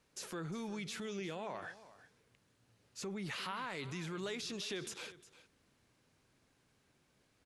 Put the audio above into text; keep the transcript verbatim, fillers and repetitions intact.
for who we truly are. So we hide these relationships